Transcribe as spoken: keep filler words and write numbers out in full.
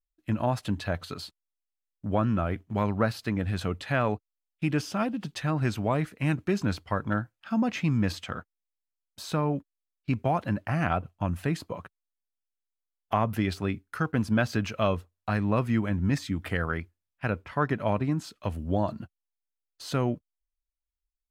in Austin, Texas. One night, while resting in his hotel, he decided to tell his wife and business partner how much he missed her. So, he bought an ad on Facebook. Obviously, Kirpin's message of, "I love you and miss you, Carrie," had a target audience of one. So,